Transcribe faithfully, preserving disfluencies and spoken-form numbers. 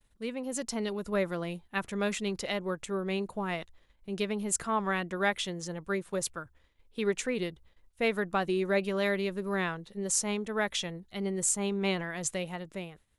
Leaving his attendant with Waverly, after motioning to Edward to remain quiet, and giving his comrade directions in a brief whisper, he retreated, favored by the irregularity of the ground, in the same direction and in the same manner as they had advanced.